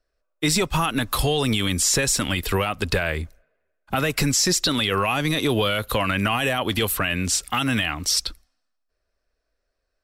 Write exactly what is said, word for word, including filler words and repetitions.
Is your partner calling you incessantly throughout the day? Are they consistently arriving at your work or on a night out with your friends unannounced?